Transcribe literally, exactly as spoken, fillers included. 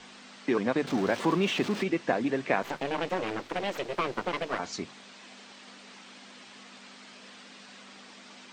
In apertura fornisce tutti i dettagli del caso e non ragionano tre mesi di tempo per adeguarsi.